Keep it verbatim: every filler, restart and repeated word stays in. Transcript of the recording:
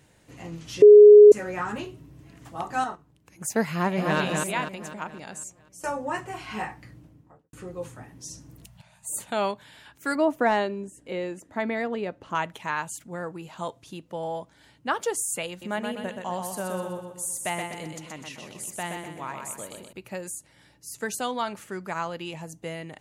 and Jill Siriani. Welcome. Thanks for having yeah, us. Yeah, thanks for having us. So what the heck are Frugal Friends? So Frugal Friends is primarily a podcast where we help people not just save money, money but, but also spend, spend intentionally, spend wisely. Because for so long, frugality has been